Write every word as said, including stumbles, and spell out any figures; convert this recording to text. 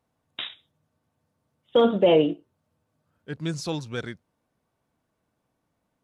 Salisbury. It means Salisbury.